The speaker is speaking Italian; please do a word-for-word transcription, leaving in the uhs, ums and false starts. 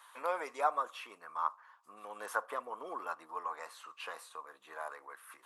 Noi vediamo al cinema, non ne sappiamo nulla di quello che è successo per girare quel film.